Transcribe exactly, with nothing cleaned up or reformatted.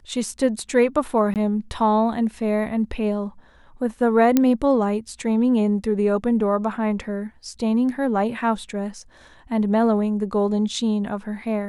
She stood straight before him, tall and fair and pale, with the red maple light streaming in through the open door behind her, staining her light house dress and mellowing the golden sheen of her hair.